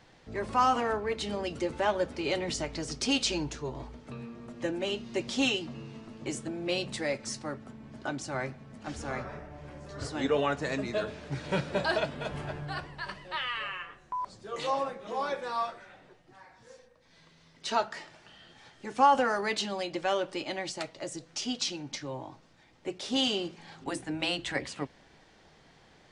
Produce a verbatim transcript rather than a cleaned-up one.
Your father originally developed the Intersect as a teaching tool. The ma- the key is the matrix for... I'm sorry. I'm sorry. Just you don't want it to end either. Still rolling. Go ahead now. Chuck, your father originally developed the Intersect as a teaching tool. The key was the matrix for...